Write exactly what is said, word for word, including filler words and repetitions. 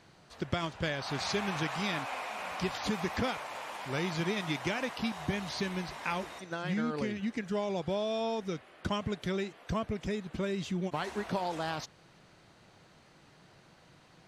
The bounce pass as Simmons again gets to the cup, lays it in. You got to keep Ben Simmons out. Nine you early. Can, you can draw up all the complicated complicated plays you want. Might recall last.